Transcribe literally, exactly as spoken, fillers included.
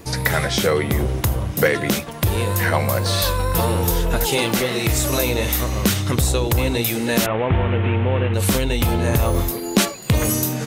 to kind of show you, baby, how much. Uh, I can't really explain it. Uh-uh. I'm so into you now. I wanna be more than a friend of you now.